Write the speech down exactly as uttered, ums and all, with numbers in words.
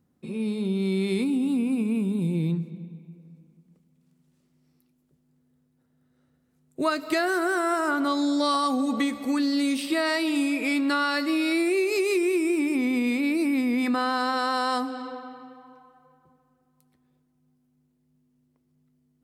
وكان الله بكل شيء عليما.